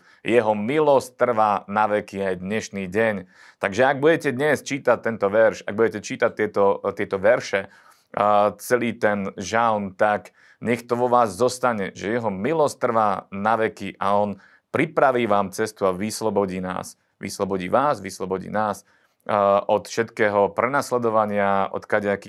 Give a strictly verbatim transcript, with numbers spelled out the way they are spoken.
Jeho milosť trvá na veky aj dnešný deň. Takže ak budete dnes čítať tento verš, ak budete čítať tieto, tieto verše, celý ten žalm, tak nech to vo vás zostane, že jeho milosť trvá na veky a on pripraví vám cestu a vyslobodí nás. Vyslobodí vás, vyslobodí nás od všetkého prenasledovania, od kadejakých